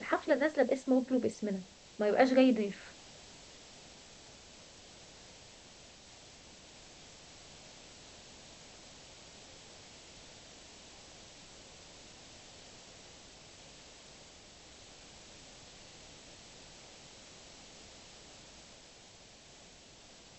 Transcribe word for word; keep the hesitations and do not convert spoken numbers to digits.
الحفله نازله باسمه وبلو باسمنا، ما يبقاش جاي ضيف.